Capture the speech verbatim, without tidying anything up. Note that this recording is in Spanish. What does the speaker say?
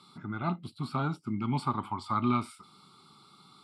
En general, pues tú sabes, tendemos a reforzar las